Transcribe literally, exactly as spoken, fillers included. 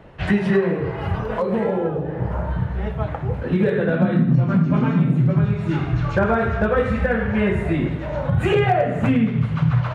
D J, ok. Liberta, давай, помогите, помогите. Давай, давай считаем вместе. Десять!